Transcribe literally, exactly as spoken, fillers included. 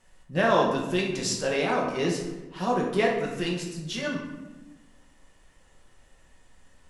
Now the thing to study out is how to get the things to Jim.